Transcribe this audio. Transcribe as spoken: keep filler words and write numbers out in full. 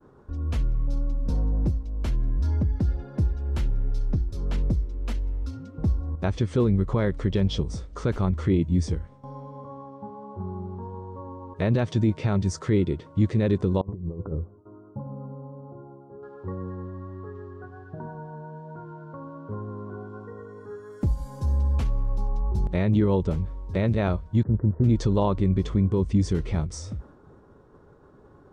After filling required credentials, click on Create User. And after the account is created, you can edit the login logo. And you're all done. And now, you can continue to log in between both user accounts.